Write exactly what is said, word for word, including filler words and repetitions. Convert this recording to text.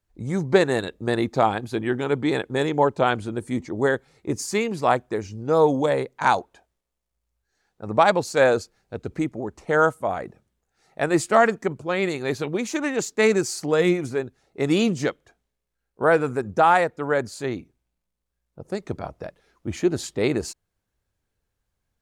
You've been in it many times, and you're going to be in it many more times in the future, where it seems like there's no way out. Now, the Bible says that the people were terrified, and they started complaining. They said, we should have just stayed as slaves in, in Egypt rather than die at the Red Sea. Now, think about that. We should have stayed as